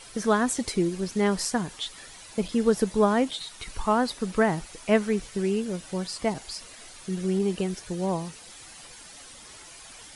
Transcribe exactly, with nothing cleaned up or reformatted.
His lassitude was now such that he was obliged to pause for breath every three or four steps and lean against the wall.